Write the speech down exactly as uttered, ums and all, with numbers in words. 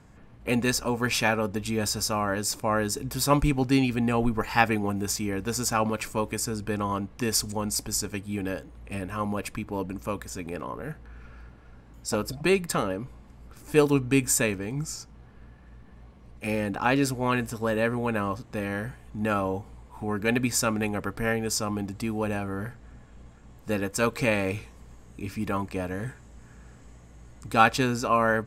And this overshadowed the G S S R as far as some people didn't even know we were having one this year. This is how much focus has been on this one specific unit and how much people have been focusing in on her. So it's big time, filled with big savings. And I just wanted to let everyone out there know who are going to be summoning or preparing to summon to do whatever, that it's okay if you don't get her. Gachas are